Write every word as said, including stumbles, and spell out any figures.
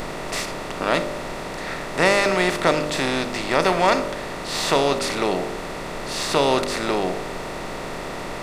Alright, then we've come to the other one, swords law. Swords law.